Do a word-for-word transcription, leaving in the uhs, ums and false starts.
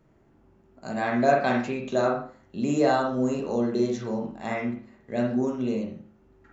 Aranda Country Club, Lee Ah Mooi Old Age Home and Rangoon Lane.